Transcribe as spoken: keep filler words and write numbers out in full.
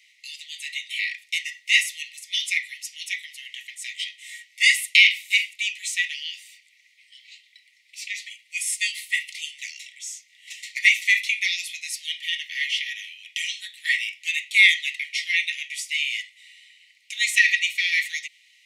Both ones I didn't have. And then this one was multi-creams. Multi-creams are a different section. This at fifty percent off, excuse me, was still fifteen dollars. I paid fifteen dollars for this one pan of eyeshadow. Don't regret it. But again, like, I'm trying to understand. three seventy-five for the